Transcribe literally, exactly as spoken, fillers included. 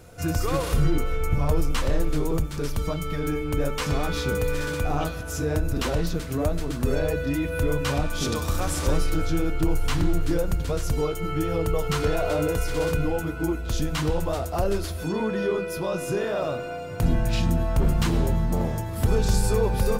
Das Gefühl, Pausenende und das Pfandgeld in der Tasche. achtzehn, reicher drunk und ready für Matsche. Ostdeutsche Duftjugend, was wollten wir noch mehr? Alles von Nome, Gucci, Noma, alles fruity und zwar sehr Gucci und Noma. Frisch Obst und